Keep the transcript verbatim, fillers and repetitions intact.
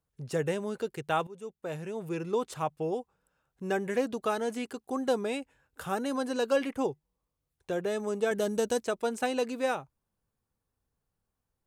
जॾहिं मूं हिक किताब जो पहिरियों विर्लो छापो नंढिड़े दुकान जी हिक कुंड में ख़ाने मंझि लॻलु ॾिठो, तॾहिं मुंहिंजा ॾंद त चपनि सां ई लॻी विया।